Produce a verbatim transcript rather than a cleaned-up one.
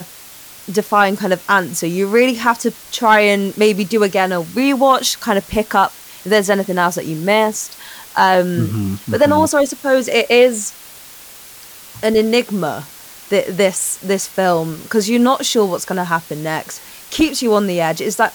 define kind of answer. You really have to try and maybe do again a rewatch, kind of pick up if there's anything else that you missed. Um, mm-hmm, but then mm-hmm. also, I suppose it is an enigma, th- this this film, because you're not sure what's going to happen next. Keeps you on the edge. It's that